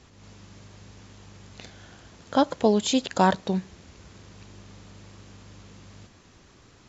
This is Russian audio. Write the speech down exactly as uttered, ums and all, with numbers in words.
как получить карту